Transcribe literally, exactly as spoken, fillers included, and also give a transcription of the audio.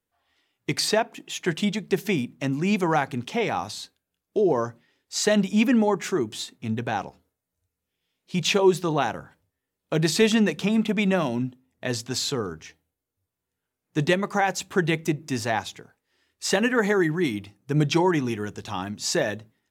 Accept strategic defeat and leave Iraq in chaos, or send even more troops into battle. He chose the latter, a decision that came to be known as the Surge. The Democrats predicted disaster. Senator Harry Reid, the majority leader at the time, said,